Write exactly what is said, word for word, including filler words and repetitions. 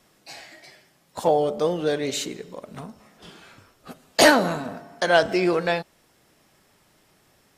ခေါ်သုံးစွဲရရှိတယ်ပေါ့နော်အဲ့ဒါဒီဟိုနိုင်